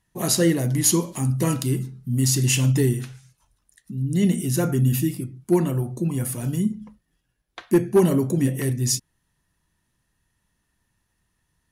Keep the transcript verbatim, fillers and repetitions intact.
Asaï la biso en tant que monsieur le chanteur. Nini eza bénéfique pour na lokumu ya famille, pe pour na lokumu ya R D C.